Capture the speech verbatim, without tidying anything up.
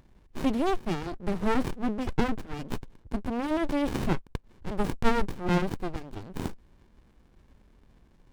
Should he fail, the host would be outraged, the community is shocked, and the spirits rise to vengeance.